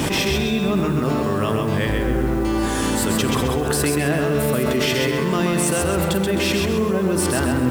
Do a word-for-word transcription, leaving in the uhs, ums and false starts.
sheen on her brown hair. Such a coaxing elf, I had to shake myself to make sure I was standing.